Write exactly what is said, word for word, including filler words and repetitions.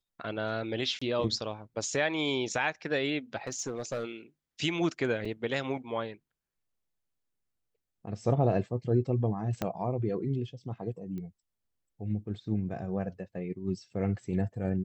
انا ماليش فيه قوي بصراحه، بس يعني ساعات كده ايه بحس مثلا في مود كده، يبقى ليها مود معين. انا الصراحه لا، الفتره دي طالبه معايا سواء عربي او انجليش اسمع حاجات قديمه. ام كلثوم بقى، ورده، فيروز، فرانك سيناترا،